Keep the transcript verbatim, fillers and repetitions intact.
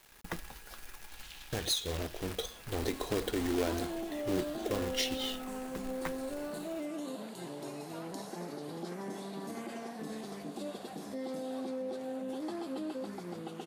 Elle se rencontre dans des grottes au Yunnan et au Guangxi.